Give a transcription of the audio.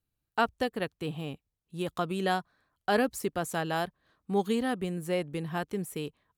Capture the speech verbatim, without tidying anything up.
اب تک رکھتے ہیں یہ قبیلہ عرب سپہ سالار مغیرہ بن زید بن ھاتم سے